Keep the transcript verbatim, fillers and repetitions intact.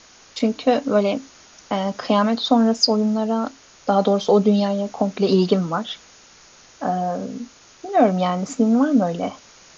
Çünkü böyle e, kıyamet sonrası oyunlara, daha doğrusu o dünyaya komple ilgim var. Ee, Bilmiyorum yani, senin var mı öyle?